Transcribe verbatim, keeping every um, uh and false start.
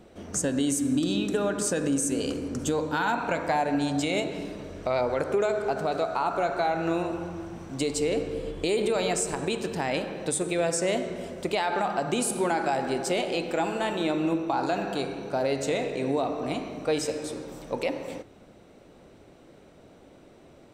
સદિશ B dot સદિશ એ જો આ પ્રકારની જે વર્તુળક अथवा तो आ प्रकारનું જે છે એ જો અહીંયા સાબિત થાય તો શું કહેવાશે તો કે આપણો અદિશ ગુણાકાર જે છે એ ક્રમના નિયમનું પાલન કે કરે છે એવું આપણે કહી શકશું. ઓકે.